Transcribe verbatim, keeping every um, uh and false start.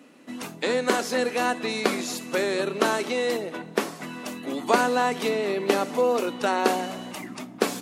Ένας εργάτης περνάγε, κουβάλαγε μια πόρτα